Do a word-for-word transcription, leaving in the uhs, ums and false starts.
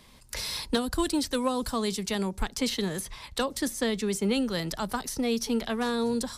Now, according to the Royal College of General Practitioners, doctors' surgeries in England are vaccinating around